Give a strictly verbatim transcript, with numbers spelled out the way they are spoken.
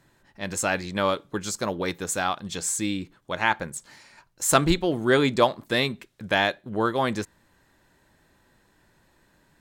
and decided, you know what, we're just going to wait this out and just see what happens. Some people really don't think that we're going to